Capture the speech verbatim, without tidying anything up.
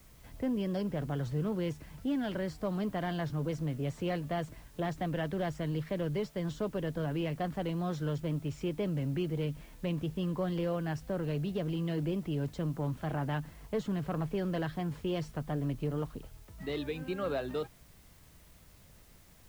tendiendo a intervalos de nubes, y en el resto aumentarán las nubes medias y altas. Las temperaturas en ligero descenso, pero todavía alcanzaremos los veintisiete en Bembibre, veinticinco en León, Astorga y Villablino y veintiocho en Ponferrada. Es una información de la Agencia Estatal de Meteorología. Del veintinueve al doce.